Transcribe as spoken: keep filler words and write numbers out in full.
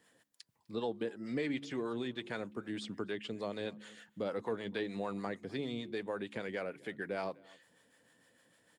little bit, maybe too early to kind of produce some predictions on it. But according to Dayton Moore and Mike Matheny, they've already kind of got it figured out.